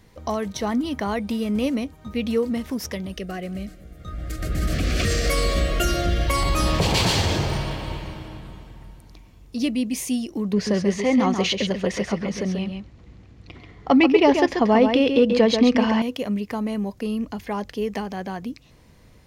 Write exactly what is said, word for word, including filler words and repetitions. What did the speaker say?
और जानिएगा डीएनए में वीडियो महफूज करने के बारे में। ये बीबीसी उर्दू सर्विस है। नाज़िश ज़फ़र से खबरें सुनिए। अमेरिकी रियासत हवाई के एक जज ने कहा है कि अमेरिका में मुक़ीम अफराद के दादा दादी